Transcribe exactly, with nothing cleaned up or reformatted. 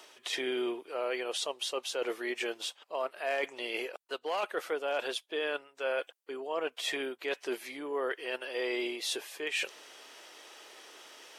to, uh, you know, some subset of regions on Agni. The blocker for that has been that we wanted to get the viewer in a sufficient